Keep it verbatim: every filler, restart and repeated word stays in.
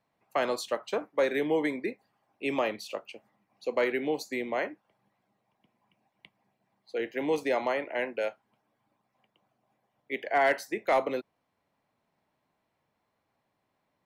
final structure by removing the imine structure. So by removes the imine, so it removes the amine and uh, it adds the carbonyl.